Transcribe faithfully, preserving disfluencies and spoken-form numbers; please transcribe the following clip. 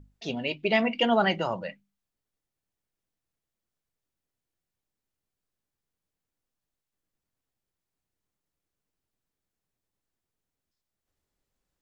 কি, মানে এই পিরামিড কেন বানাইতে হবে?